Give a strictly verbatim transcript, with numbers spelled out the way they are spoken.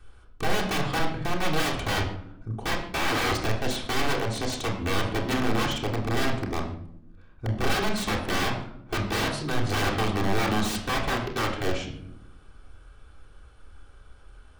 Dorothy Henry loved him, and quite realized that his father and sister love would mean the worst to him belonged to them. And believing so far, her doubts and anxieties were one of spot-on irritation.